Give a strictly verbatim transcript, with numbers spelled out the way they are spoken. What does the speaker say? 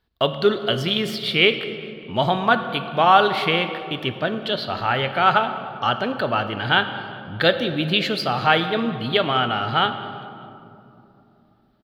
अब्दुल् अज़ीज़ शेख्, मोहम्मद् इक्बाल् शेख् इति पञ्च सहायकाः आतङ्कवादिनः गतिविधिषु साहाय्यं दीयमानाः